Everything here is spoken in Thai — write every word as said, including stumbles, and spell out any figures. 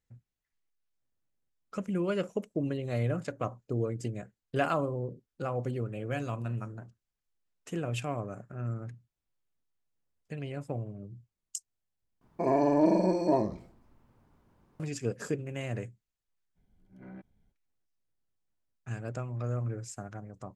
ก็ไม่รู้ว่าจะควบคุมมันยังไงนอกจากปรับตัวจริงๆอ่ะแล้วเอาเราไปอยู่ในแวดล้อมนั้นๆอ่ะที่เราชอบอ่ะเออเรื่องนี้ก็คงมันจะเกิดขึ้นแน่ๆเลยอ่าก็ต้องก็ต้องดูสถานการณ์กันต่อ